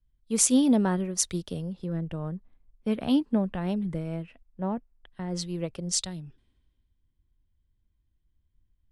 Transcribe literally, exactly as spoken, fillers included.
You see, in a manner of speaking, he went on, there ain't no time there, not as we reckons time.